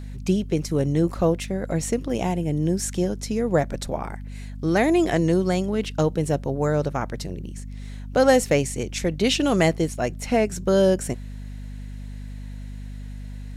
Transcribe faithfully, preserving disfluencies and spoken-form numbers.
deep into a new culture, or simply adding a new skill to your repertoire. Learning a new language opens up a world of opportunities. But let's face it, traditional methods like textbooks and